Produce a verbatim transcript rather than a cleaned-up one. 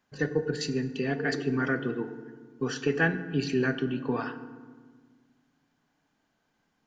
Frantziako presidenteak azpimarratu du, bozketan islaturikoa.